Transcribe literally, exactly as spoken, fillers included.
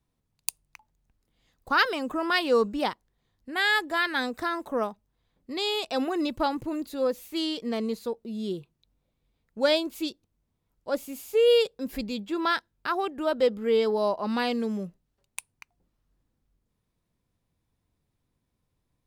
Kwame Nkrumah yɛ obi a na Ghana nkankoro ne emu nipa mpumtuo si n'ani so yie. Wei nti, osisi mfididwuma ahodoɔ bebree wɔ ɔman no mu.